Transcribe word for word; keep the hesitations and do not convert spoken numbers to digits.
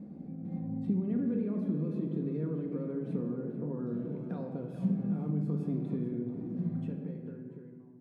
See, when everybody else was listening to the Everly Brothers or, or Elvis, I was listening to Chet Baker.